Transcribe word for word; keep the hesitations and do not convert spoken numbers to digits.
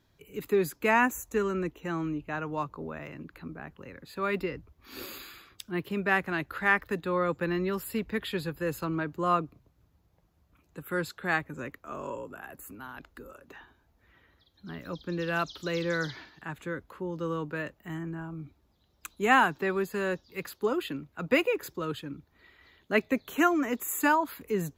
if there's gas still in the kiln, you got to walk away and come back later. So I did. And I came back and I cracked the door open, and you'll see pictures of this on my blog. The first crack is like, oh, that's not good. And I opened it up later after it cooled a little bit, and um, yeah, there was a explosion, a big explosion. Like the kiln itself is